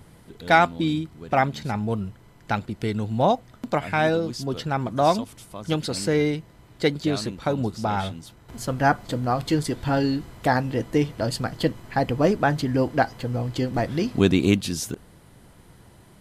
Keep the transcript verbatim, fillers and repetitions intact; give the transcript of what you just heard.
កាលពីប្រាំឆ្នាំមុនតាំងពីពេលនោះមកប្រហែលមួយឆ្នាំម្ដងខ្ញុំសរសេរចេញជាសៀវភៅមួយក្បាលសម្រាប់ចំណងជើងសៀវភៅការនិទេសដោយស្ម័គ្រចិត្តហេតុអ្វីបានជាលោកដាក់ចំណងជើងបែបនេះ